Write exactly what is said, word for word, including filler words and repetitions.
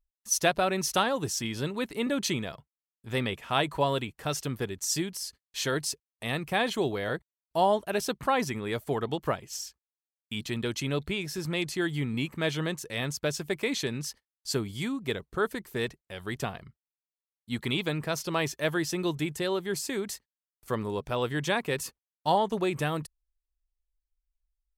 Step out in style this season with Indochino. They make high-quality custom-fitted suits, shirts, and casual wear, all at a surprisingly affordable price. Each Indochino piece is made to your unique measurements and specifications, so you get a perfect fit every time. You can even customize every single detail of your suit, from the lapel of your jacket, all the way down to